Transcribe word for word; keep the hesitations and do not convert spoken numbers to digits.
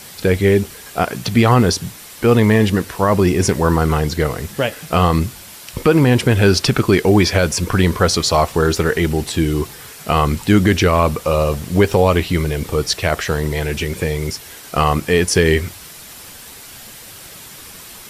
decade. Uh, to be honest, building management probably isn't where my mind's going. Right. Um, building management has typically always had some pretty impressive softwares that are able to um, do a good job of, with a lot of human inputs, capturing, managing things. Um, it's a